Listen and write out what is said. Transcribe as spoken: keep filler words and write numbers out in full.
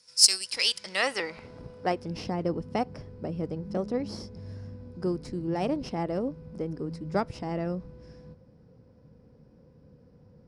So we create another light and shadow effect by hitting filters, go to light and shadow, then go to drop shadow,